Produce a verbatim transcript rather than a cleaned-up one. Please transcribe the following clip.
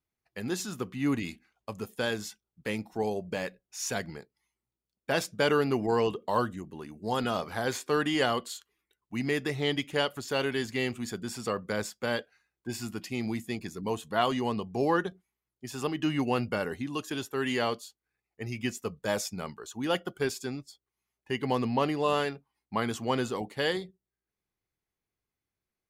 And this is the beauty of the Fez Bankroll Bet segment. Best bettor in the world, arguably, one of, has thirty outs. We made the handicap for Saturday's games. We said, this is our best bet. This is the team we think is the most value on the board. He says, let me do you one better. He looks at his thirty outs, and he gets the best number. So we like the Pistons. Take them on the money line. Minus one is okay.